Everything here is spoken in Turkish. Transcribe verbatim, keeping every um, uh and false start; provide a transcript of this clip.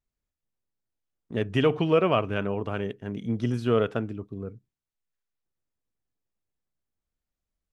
Ya dil okulları vardı yani orada hani hani İngilizce öğreten dil okulları.